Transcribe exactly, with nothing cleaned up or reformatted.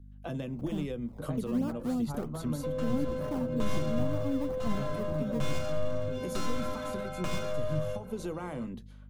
And then William comes along and obviously stops him. It's a really fascinating character. He hovers around